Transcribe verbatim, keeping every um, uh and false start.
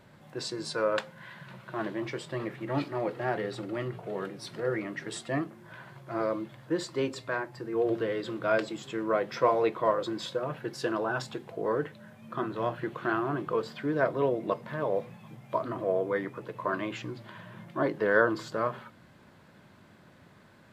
This is uh, kind of interesting. If you don't know what that is, a wind cord, it's very interesting. Um, this dates back to the old days when guys used to ride trolley cars and stuff. It's an elastic cord, comes off your crown and goes through that little lapel buttonhole where you put the carnations, right there and stuff.